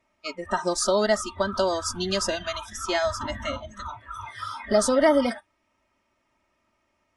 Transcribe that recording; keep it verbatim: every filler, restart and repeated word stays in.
eh, de estas dos obras y cuántos niños se ven beneficiados en este, en este contexto? Las obras de la